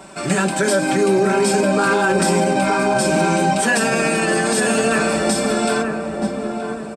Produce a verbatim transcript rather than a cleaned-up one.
niente più rimane di te.